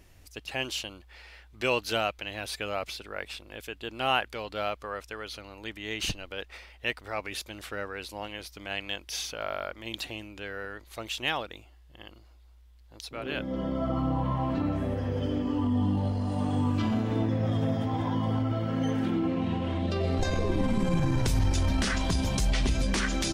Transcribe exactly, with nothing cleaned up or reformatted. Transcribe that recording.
the tension builds up and it has to go the opposite direction. If it did not build up, or if there was an alleviation of it, it could probably spin forever as long as the magnets uh, maintain their functionality. And that's about it.